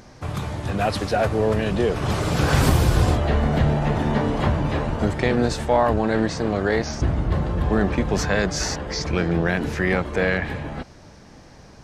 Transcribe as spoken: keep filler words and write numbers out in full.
And that's exactly what we're going to do. We've came this far, won every single race. We're in people's heads, just living rent-free up there.